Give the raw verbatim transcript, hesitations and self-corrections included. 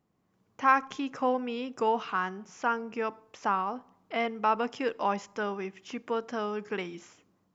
Takikomi Gohan Samgyeopsal and Barbecued Oyster with Chipotle Glaze